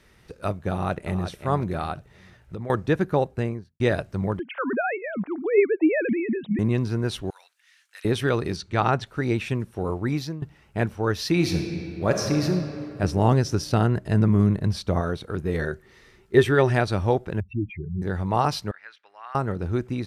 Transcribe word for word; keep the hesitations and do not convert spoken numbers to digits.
of God and is from God. The more difficult things get, the more determined I am to wave at the enemy and his minions in this world. That Israel is God's creation for a reason and for a season. What season? As long as the sun and the moon and stars are there. Israel has a hope and a future. Neither Hamas nor Hezbollah nor the Houthis